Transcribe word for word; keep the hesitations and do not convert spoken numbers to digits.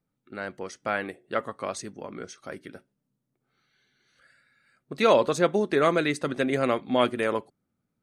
näin poispäin, niin jakakaa sivua myös kaikille. Mutta joo, tosiaan puhuttiin Ameliista, miten ihana maaginen elokuva.